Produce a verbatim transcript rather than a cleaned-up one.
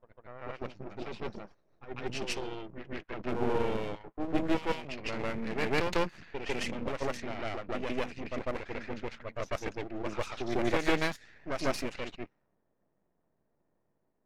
Hay mucho recreativo público, muchos gran eventos, pero sin embargo la, la plantilla principal, por ejemplo, es capaz de cubrir bajas jubilaciones, las infraestructuras